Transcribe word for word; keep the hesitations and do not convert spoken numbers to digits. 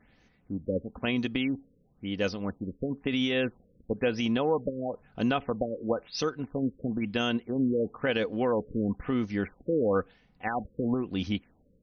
He doesn't claim to be. He doesn't want you to think that he is. But does he know about enough about what certain things can be done in your credit world to improve your score? Absolutely. He